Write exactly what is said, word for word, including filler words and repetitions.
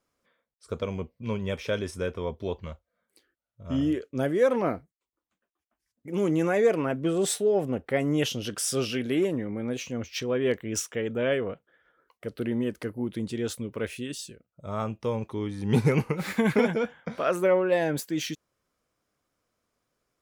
с которым мы, ну, не общались до этого плотно. И, наверное, ну, не наверное, а безусловно, конечно же, к сожалению, мы начнем с человека из скайдайва, который имеет какую-то интересную профессию. Антон Кузьмин. Поздравляем с тысячу